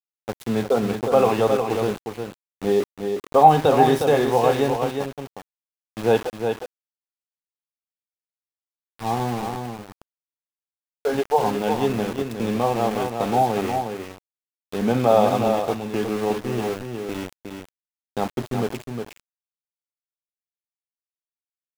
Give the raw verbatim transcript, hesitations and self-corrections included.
Tu m'étonnes, mais faut pas le regarder trop jeune. Trop jeune. Mais, mais, parents, ils t'avaient laissé aller voir Alien comme ça. Ils avaient, ils avaient... Ah, ah. Tu allais voir un Alien, Alien, on est marre là, récemment, et, et même à mon état mondial d'aujourd'hui, c'est un peu tout much.